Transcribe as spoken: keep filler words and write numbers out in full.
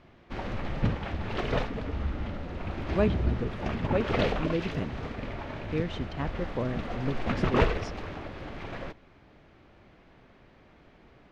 Right, my good friend, quite right, you may depend. Here she tapped her forehead and looked mysterious.